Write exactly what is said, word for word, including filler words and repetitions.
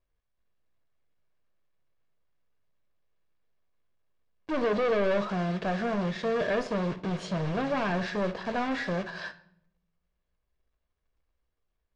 这个这个我很感受很深，而且以前的话是他当时